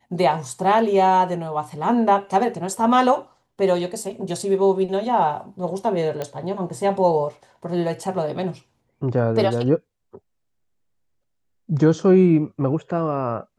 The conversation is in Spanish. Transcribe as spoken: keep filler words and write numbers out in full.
de Australia, de Nueva Zelanda, que a ver, que no está malo, pero yo qué sé, yo si bebo vino ya me gusta beberlo español, aunque sea por, por el echarlo de menos. Ya, ya, Pero ya. sí, Yo, yo soy, me gusta.